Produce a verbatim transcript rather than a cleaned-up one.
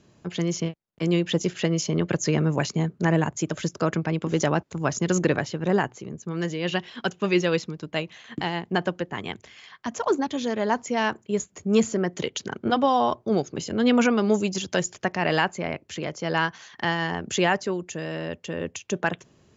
przeniesieniu i przeciw przeniesieniu pracujemy właśnie na relacji. To wszystko, o czym pani powiedziała, to właśnie rozgrywa się w relacji, więc mam nadzieję, że odpowiedziałyśmy tutaj na to pytanie. A co oznacza, że relacja jest niesymetryczna? No bo umówmy się, no nie możemy mówić, że to jest taka relacja jak przyjaciela, przyjaciół czy, czy, czy, czy partnerów.